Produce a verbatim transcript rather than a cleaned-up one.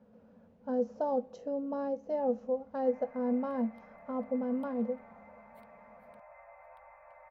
I thought to myself as I made up my mind.